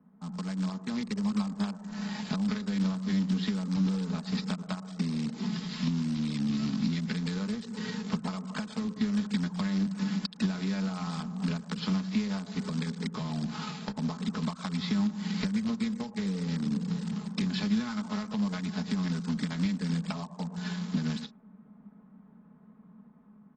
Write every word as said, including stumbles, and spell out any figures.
Por la innovación y queremos lanzar un reto de innovación inclusiva al mundo de las startups y, y, y emprendedores, pues para buscar soluciones que mejoren la vida de, la, de las personas ciegas y con, y con, con, baja, y con baja visión, y al mismo tiempo que, que nos ayuden a mejorar como organización en el funcionamiento, en el trabajo de nuestro.